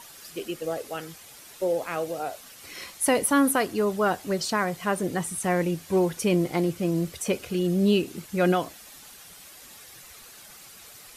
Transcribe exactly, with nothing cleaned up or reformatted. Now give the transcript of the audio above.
absolutely the right one for our work. So it sounds like your work with Shareth hasn't necessarily brought in anything particularly new. You're not